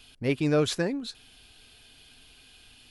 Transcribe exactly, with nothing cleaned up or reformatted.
making those things?